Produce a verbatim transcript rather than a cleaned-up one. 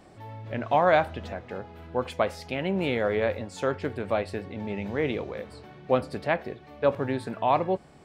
An R F detector works by scanning the area in search of devices emitting radio waves. Once detected, they'll produce an audible